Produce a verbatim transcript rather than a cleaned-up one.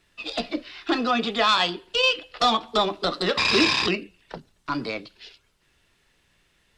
I'm going to die. I'm dead.